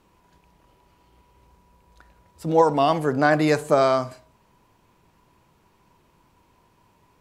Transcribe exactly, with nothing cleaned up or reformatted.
Some more Mom for ninetieth uh,